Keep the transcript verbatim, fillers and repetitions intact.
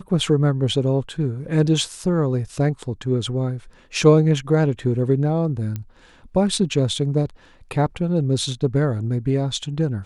Marquis remembers it all too, and is thoroughly thankful to his wife, showing his gratitude every now and then by suggesting that Captain and Missus De Baron may be asked to dinner.